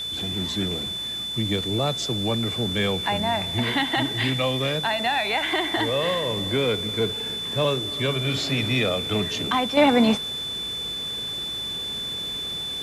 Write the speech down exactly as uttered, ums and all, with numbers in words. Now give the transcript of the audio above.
In New Zealand, we get lots of wonderful mail from I know. You, you know that? I know, yeah. Oh, good, good. Tell us, you have a new C D out, don't you? I do have a new